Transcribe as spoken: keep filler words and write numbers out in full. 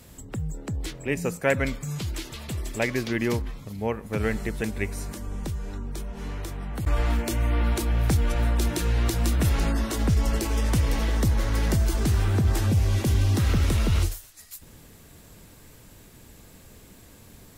Please subscribe and like this video for more relevant tips and tricks.